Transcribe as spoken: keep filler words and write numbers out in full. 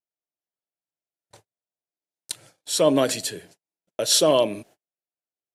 Psalm ninety-two, a psalm